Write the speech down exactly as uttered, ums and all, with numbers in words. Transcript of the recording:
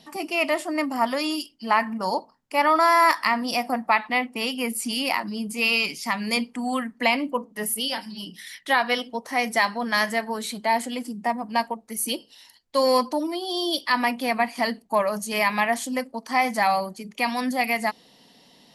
থেকে এটা শুনে ভালোই লাগলো, কেননা আমি এখন পার্টনার পেয়ে গেছি। আমি যে সামনে ট্যুর প্ল্যান করতেছি, আমি ট্রাভেল কোথায় যাব না যাব সেটা আসলে চিন্তা ভাবনা করতেছি। তো তুমি আমাকে আবার হেল্প করো যে আমার আসলে কোথায় যাওয়া উচিত, কেমন জায়গায় যাওয়া